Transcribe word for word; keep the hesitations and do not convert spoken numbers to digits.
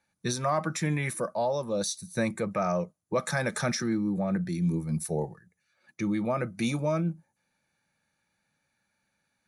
is an opportunity for all of us to think about what kind of country we want to be moving forward. Do we want to be one